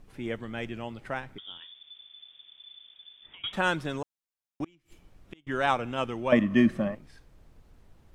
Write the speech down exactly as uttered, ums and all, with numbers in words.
if he ever made it on the track. Times in life we figure out another way to do things.